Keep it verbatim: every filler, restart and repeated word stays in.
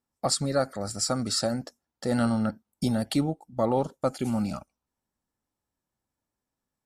Els miracles de Sant Vicent tenen un inequívoc valor patrimonial.